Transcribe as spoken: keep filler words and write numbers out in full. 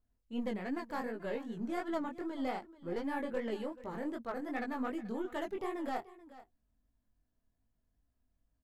இந்த நடனக்காரர்கள் இந்தியாவில மட்டும் இல்ல, வெளிநாடுகள்லயும் பறந்து பறந்து நடனமாடி தூள் கிளப்பிட்டானுங்க.